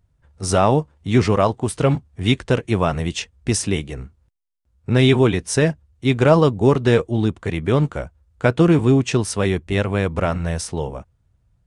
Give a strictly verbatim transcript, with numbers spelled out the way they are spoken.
ЗАО «Южуралкустром» Виктор Иванович Песлегин. На его лице играла гордая улыбка ребенка, который выучил свое первое бранное слово.